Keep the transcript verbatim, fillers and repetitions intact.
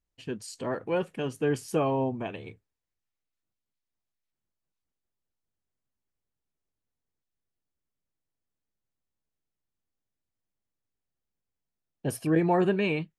should start with because there's so many. That's three more than me.